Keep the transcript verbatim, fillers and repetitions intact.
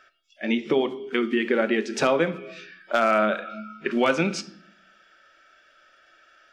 and he thought it would be a good idea to tell them. Uh, it wasn't.